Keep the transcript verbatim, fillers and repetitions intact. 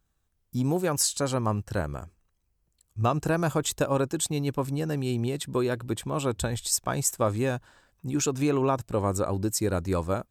I mówiąc szczerze, mam tremę. Mam tremę, choć teoretycznie nie powinienem jej mieć, bo jak być może część z Państwa wie, już od wielu lat prowadzę audycje radiowe